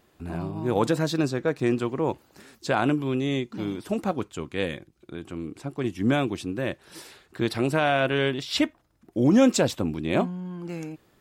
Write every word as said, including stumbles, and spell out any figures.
어. 어제 사실은 제가 개인적으로 제 아는 분이 그 네. 송파구 쪽에 좀 상권이 유명한 곳인데 그 장사를 십오 년째 하시던 분이에요. 음, 네.